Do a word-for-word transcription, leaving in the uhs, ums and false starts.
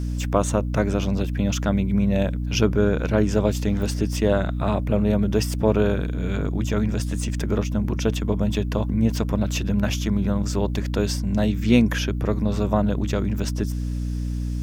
Ćpasa tak zarządzać pieniążkami gminy, żeby realizować te inwestycje, a planujemy dość spory udział inwestycji w tegorocznym budżecie, bo będzie to nieco ponad siedemnaście milionów złotych. To jest największy prognozowany udział inwestycji